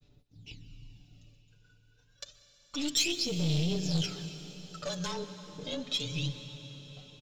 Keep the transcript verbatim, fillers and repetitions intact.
Включи телевизор, канал эм ти ви.